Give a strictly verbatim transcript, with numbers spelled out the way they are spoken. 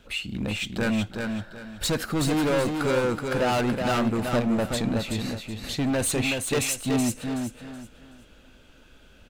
než ten, ten předchozí rok. Králík nám doufám přinese štěstí